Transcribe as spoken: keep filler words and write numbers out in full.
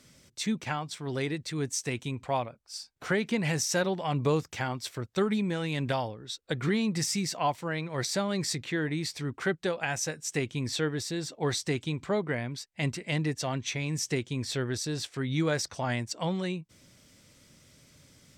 two counts related to its staking products. Kraken has settled on both counts for thirty million dollars, agreeing to cease offering or selling securities through crypto asset staking services or staking programs and to end its on-chain staking services for U S clients only.